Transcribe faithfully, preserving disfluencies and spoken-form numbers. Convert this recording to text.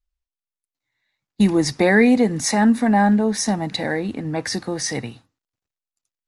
He was buried in San Fernando Cemetery in Mexico City.